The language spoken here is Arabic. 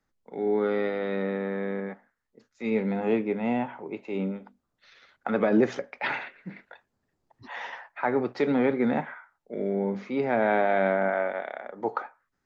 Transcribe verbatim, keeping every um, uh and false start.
وتطير من غير جناح، وايه تاني؟ انا بألف لك. حاجة بتطير من غير جناح وفيها بكا.